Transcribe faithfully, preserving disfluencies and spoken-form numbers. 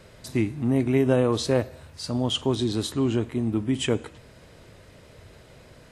ne gledajo vse samo skozi zaslužek in dobiček.